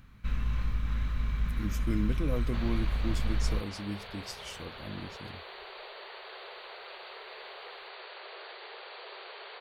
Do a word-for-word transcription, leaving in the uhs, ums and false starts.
Im frühen Mittelalter wurde Crucewitze als wichtigste Stadt angesehen.